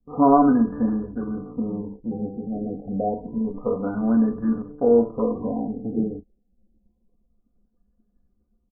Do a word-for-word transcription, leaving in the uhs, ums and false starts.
prominent things that we've seen is when they come back to the program, when they do the full program, it is